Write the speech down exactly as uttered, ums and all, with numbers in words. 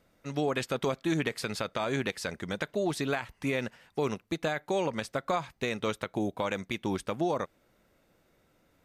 vuodesta tuhatyhdeksänsataayhdeksänkymmentäkuusi lähtien voinut pitää kolmesta kahteentoista kuukauden pituista vuoroa.